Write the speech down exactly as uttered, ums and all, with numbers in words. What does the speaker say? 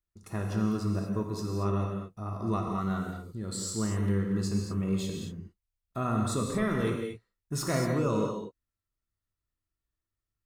kind of journalism that focuses a lot of uh, a lot on uh, you know slander, misinformation. Um, so apparently, this guy Will